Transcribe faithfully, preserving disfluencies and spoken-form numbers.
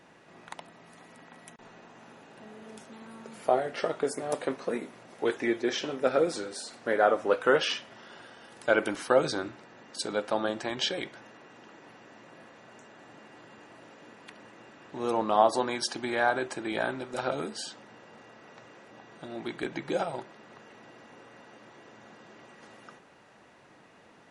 The fire truck is now complete with the addition of the hoses made out of licorice that have been frozen so that they'll maintain shape. A little nozzle needs to be added to the end of the hose and we'll be good to go.